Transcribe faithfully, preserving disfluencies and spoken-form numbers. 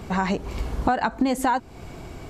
रहा है और अपने साथ